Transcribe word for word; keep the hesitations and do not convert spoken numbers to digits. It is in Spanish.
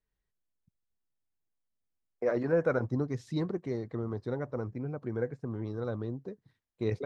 Eh, Hay una de Tarantino que siempre que, que me mencionan a Tarantino es la primera que se me viene a la mente, que es